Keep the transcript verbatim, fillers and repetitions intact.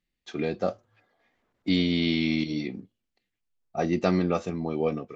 chuleta. Y allí también lo hacen muy bueno,